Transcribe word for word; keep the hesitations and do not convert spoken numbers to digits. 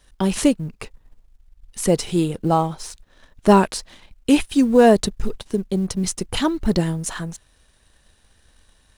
I think, said he at last, that if you were to put them into Mister Camperdown's hands,